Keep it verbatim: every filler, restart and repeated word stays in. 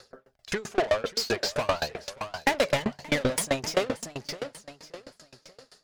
two four six five. And again, you're listening to